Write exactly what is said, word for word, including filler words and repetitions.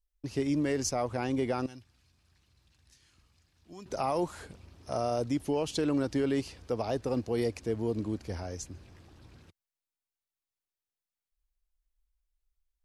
E-Mails auch eingegangen und auch äh, die Vorstellung natürlich der weiteren Projekte wurden gut geheißen.